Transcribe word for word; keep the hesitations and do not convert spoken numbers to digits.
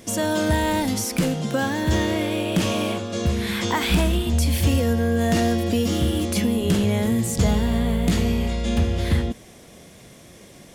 So last goodbye. I hate to feel the love between us die.